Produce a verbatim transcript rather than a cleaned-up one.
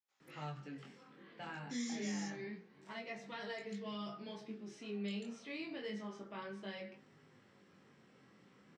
part of that. Yeah. And I guess White Leg is what most people see mainstream, but there's also bands like